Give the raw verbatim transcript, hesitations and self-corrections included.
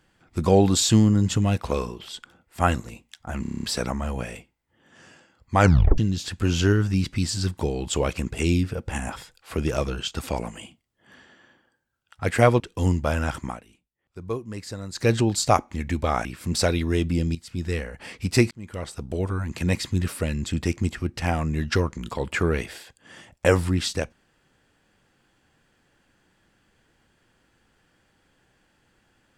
The gold is soon into my clothes. Finally, I'm set on my way. My mission is to preserve these pieces of gold so I can pave a path for the others to follow me. I traveled owned by an Ahmadi. The boat makes an unscheduled stop near Dubai. From Saudi Arabia meets me there. He takes me across the border and connects me to friends who take me to a town near Jordan called Turaif. Every step